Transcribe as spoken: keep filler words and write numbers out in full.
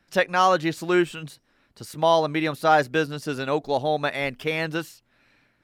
technology solutions to small and medium-sized businesses in Oklahoma and Kansas.